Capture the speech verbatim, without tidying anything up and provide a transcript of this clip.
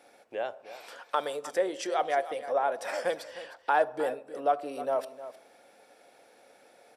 Yeah. I mean, to tell you the truth, I mean, I think a lot of times I've been lucky enough